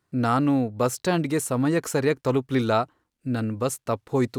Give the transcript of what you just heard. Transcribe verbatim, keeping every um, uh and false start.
ನಾನು ಬಸ್ ಸ್ಟಾಂಡ್ಗೆ ಸಮಯಕ್ ಸರ್ಯಾಗ್ ತಲುಪ್ಲಿಲ್ಲ, ನನ್ ಬಸ್ ತಪ್ಪ್ಹೋಯ್ತು.